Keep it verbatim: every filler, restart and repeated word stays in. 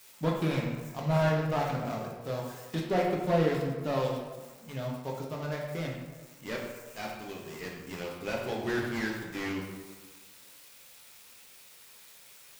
What game? I'm not even talking about it. So just like the players themselves, you know, focus on the next game. Yep, absolutely. And, you know, that's what we're here to do.